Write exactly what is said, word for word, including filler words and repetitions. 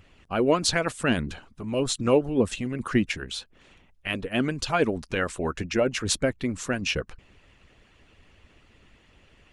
I once had a friend, the most noble of human creatures, and am entitled, therefore, to judge respecting friendship.